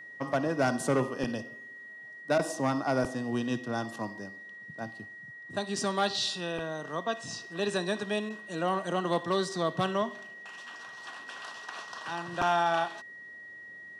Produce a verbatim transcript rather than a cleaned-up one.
companies and sort of in it. That's one other thing we need to learn from them. Thank you. Thank you so much, uh, Robert. Ladies and gentlemen, a round, a round of applause to our panel. And uh,